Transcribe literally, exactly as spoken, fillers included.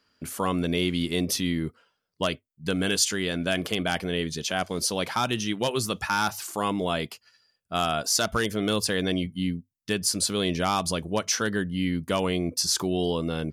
from the Navy into like the ministry and then came back in the Navy as a chaplain. So like, how did you, what was the path from like uh, separating from the military and then you, you did some civilian jobs? Like what triggered you going to school and then